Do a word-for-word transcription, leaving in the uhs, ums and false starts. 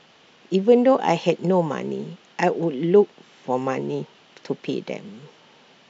even though I had no money I would look for money to pay them